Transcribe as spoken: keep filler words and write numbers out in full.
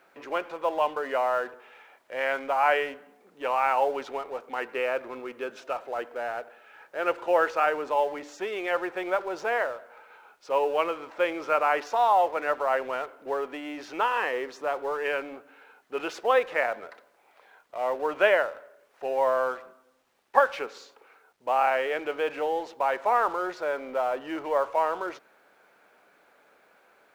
Went to the lumber yard, and I, you know, I always went with my dad when we did stuff like that. And of course, I was always seeing everything that was there. So one of the things that I saw whenever I went were these knives that were in the display cabinet, uh, were there for purchase by individuals, by farmers, and uh, you who are farmers,